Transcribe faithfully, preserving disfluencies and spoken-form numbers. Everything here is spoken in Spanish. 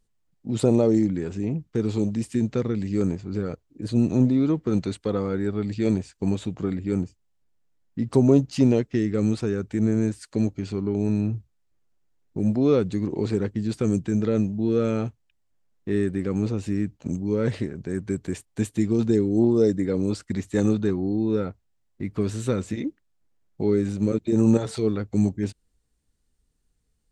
usan la Biblia, ¿sí? Pero son distintas religiones. O sea, es un, un libro, pero entonces para varias religiones, como subreligiones. Y como en China, que digamos allá tienen es como que solo un, un Buda, yo creo, o será que ellos también tendrán Buda, eh, digamos así, Buda de, de- de tes- testigos de Buda y digamos cristianos de Buda y cosas así, o es más bien una sola, como que es,